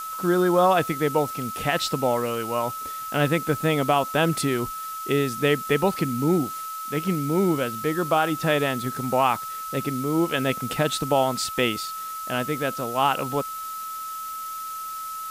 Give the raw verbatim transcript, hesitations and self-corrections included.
really well. I think they both can catch the ball really well. And I think the thing about them two is they, they both can move. They can move as bigger body tight ends who can block. They can move and they can catch the ball in space. And I think that's a lot of what